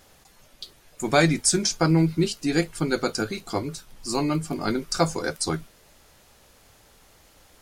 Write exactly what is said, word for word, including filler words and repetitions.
Wobei die Zündspannung nicht direkt von der Batterie kommt, sondern von einem Trafo erzeugt.